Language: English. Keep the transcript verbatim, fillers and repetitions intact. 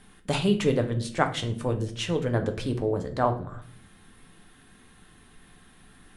The hatred of instruction for the children of the people was a dogma.